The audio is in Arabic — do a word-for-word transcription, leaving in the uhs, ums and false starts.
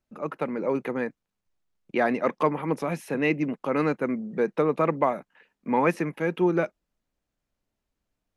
اكتر من الاول كمان. يعني ارقام محمد صلاح السنه دي مقارنه بثلاث اربع مواسم فاتوا، لا